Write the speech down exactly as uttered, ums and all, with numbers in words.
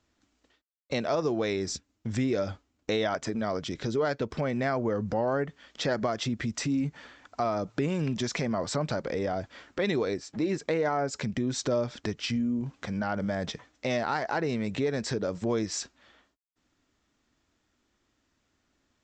in other ways via A I technology, because we're at the point now where Bard, Chatbot G P T, uh, Bing just came out with some type of A I. But anyways, these A Is can do stuff that you cannot imagine. And I, I didn't even get into the voice